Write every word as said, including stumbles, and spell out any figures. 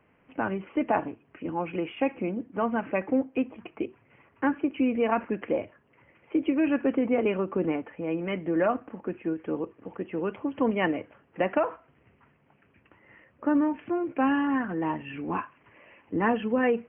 par les séparer, puis range-les chacune dans un flacon étiqueté. Ainsi tu y verras plus clair. Si tu veux, je peux t'aider à les reconnaître et à y mettre de l'ordre pour que tu pour que tu retrouves ton bien-être. D'accord? Commençons par la joie. La joie est